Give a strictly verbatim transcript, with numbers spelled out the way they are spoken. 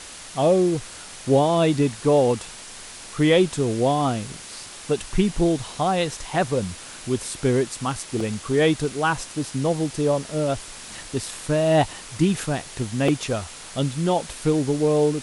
Oh, why did God, Creator wise, that peopled highest heaven with spirits masculine, create at last this novelty on earth, this fair defect of nature, and not fill the world